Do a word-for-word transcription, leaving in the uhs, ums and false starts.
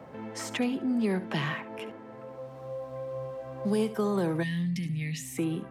Straighten your back. Wiggle around in your seat.